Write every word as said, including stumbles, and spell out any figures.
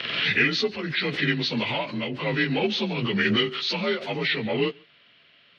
එලෙස පරීක්ෂා කිරීම සඳහා නෞකාවේ මව් සමාගමේද සහාය අවශ්‍ය බව